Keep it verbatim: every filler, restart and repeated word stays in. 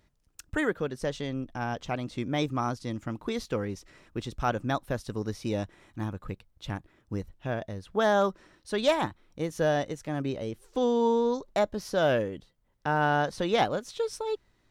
pre-recorded session uh, chatting to Maeve Marsden from Queer Stories, which is part of Melt Festival this year, and I have a quick chat with her as well. So yeah, it's uh, it's going to be a full episode. Uh, so yeah, let's just like